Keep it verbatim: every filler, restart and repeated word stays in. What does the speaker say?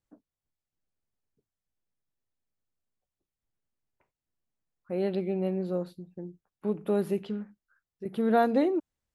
Hayırlı günleriniz olsun efendim. Bu da Zeki, Zeki Müren değil mi?